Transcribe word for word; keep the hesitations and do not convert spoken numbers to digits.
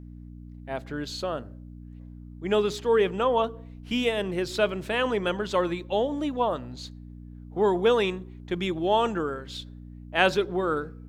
after his son. We know the story of Noah. He and his seven family members are the only ones who are willing to be wanderers, as it were,